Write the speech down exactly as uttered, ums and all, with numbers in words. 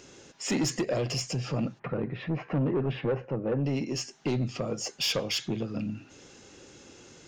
Sie ist die älteste von drei Geschwistern. Ihre Schwester Wendy ist ebenfalls Schauspielerin.